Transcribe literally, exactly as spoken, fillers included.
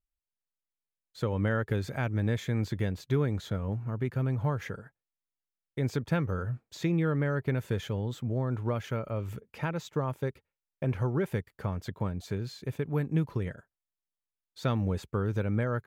So America's admonitions against doing so are becoming harsher. In September, senior American officials warned Russia of catastrophic and horrific consequences if it went nuclear. Some whisper that America